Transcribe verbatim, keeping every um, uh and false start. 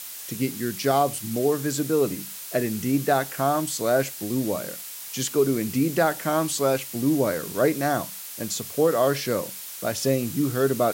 to get your jobs more visibility at Indeed.com slash Blue Wire. Just go to Indeed.com slash Blue Wire right now and support our show by saying you heard about